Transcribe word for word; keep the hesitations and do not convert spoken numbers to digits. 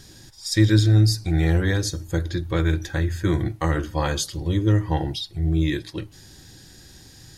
Citizens in areas affected by the typhoon are advised to leave their homes immediately.